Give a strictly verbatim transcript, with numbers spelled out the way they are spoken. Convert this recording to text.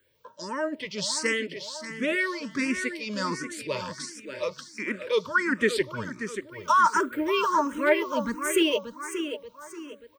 armed to just send very basic emails at Slacks. Uh, agree or disagree? Uh, agree wholeheartedly, but see, but see, but see.